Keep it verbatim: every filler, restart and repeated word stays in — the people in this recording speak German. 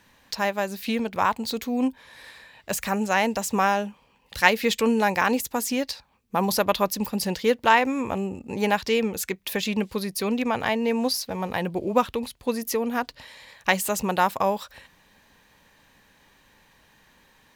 teilweise viel mit Warten zu tun. Es kann sein, dass mal drei, vier Stunden lang gar nichts passiert. Man muss aber trotzdem konzentriert bleiben. Man, je nachdem, es gibt verschiedene Positionen, die man einnehmen muss. Wenn man eine Beobachtungsposition hat, heißt das, man darf auch